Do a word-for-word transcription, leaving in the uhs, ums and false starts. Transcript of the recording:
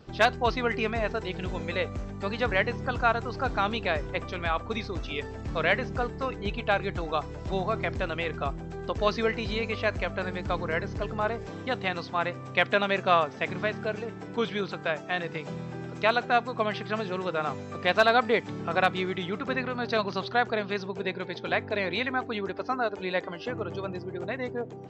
शायद पॉसिबिलिटी हमें ऐसा देखने को मिले, क्योंकि जब रेड स्कल का आ रहा है तो उसका काम ही क्या है एक्चुअल में, आप खुद ही सोचिए। तो रेड स्कल तो एक ही टारगेट होगा, वो होगा कैप्टन अमेरिका। तो पॉसिबिलिटी ये है कि शायद कैप्टन अमेरिका को रेड स्कल मारे या थैनोस मारे, कैप्टन अमेरिका सेक्रीफाइस कर ले, कुछ भी हो सकता है, एनीथिंग। तो क्या लगता है आपको कमेंट सेक्शन में जरूर बताना। तो कैसा लगा अपडेट? अगर आप ये वीडियो यूट्यूब पे देख रहे हो मेरे चैनल को सब्सक्राइब करें, फेसबुक पे देख रहे हो पेज को लाइक करें। रियली में आपको ये वीडियो पसंद आया तो प्लीज लाइक कमेंट शेयर करो। जो बंदे इस वीडियो को नहीं देख रहे हो